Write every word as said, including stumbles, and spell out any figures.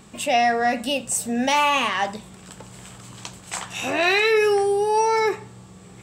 Terra gets mad. Hey,